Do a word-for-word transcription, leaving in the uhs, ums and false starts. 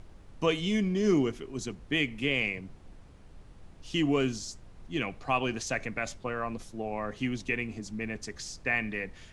But you knew if it was a big game, he was, you know, probably the second best player on the floor. He was getting his minutes extended.